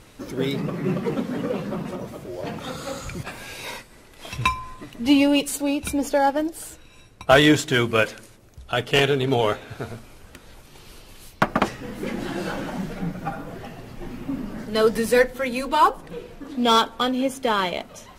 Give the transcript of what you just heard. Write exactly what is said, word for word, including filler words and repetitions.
Three or four. Do you eat sweets, Mister Evans? I used to, but I can't anymore. No dessert for you, Bob? Not on his diet.